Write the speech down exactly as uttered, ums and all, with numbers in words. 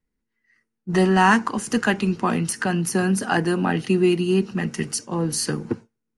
The lack of the cutting points concerns other multivariate methods also.